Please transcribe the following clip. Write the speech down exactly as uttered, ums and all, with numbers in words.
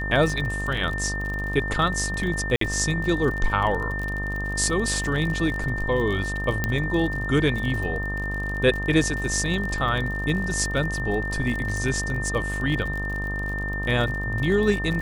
as in France, it constitutes a singular power, so strangely composed of mingled good and evil, that it is at the same time indispensable to the existence of freedom, and nearly